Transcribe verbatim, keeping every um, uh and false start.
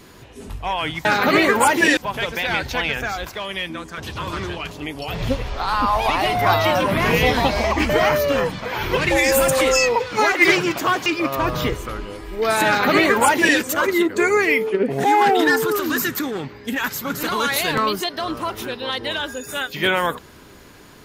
Oh, you uh, come here, watch it. Check this out, check this out. It's going in, don't touch it. Don't touch it. Let me watch, let me watch. Oh, why did you touch it, you bastard? Why did you touch it? Why did you touch it? You touch it. Wow. Seth, come here, why did you touch it? What are you doing? You're not supposed to listen to him. You're not supposed to listen. No, I am. He said don't touch it, and I did as I said. Did you get it on